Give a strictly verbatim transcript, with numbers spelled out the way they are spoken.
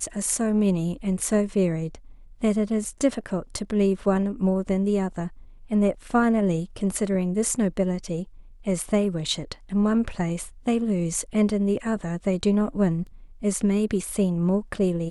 aspects are so many and so varied that it is difficult to believe one more than the other, and that finally, considering this nobility as they wish it, in one place they lose and in the other they do not win, as may be seen more clearly